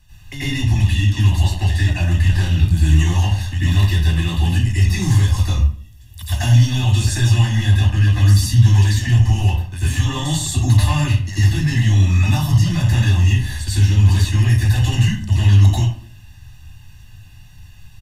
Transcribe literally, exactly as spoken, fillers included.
et les pompiers qui l'ont transporté à l'hôpital de Niort. Une enquête a bien entendu été ouverte. Un mineur de seize ans et demi interpellé par le site de Bressuire pour violence, outrage et rébellion mardi matin dernier. Ce jeune Bressuirais était attendu dans les locaux